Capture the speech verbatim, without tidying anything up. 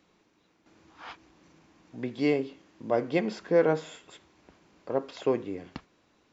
богемская рапсодия